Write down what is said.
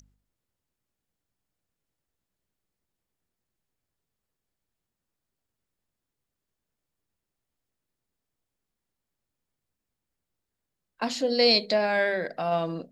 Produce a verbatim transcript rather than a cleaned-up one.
আসলে এটার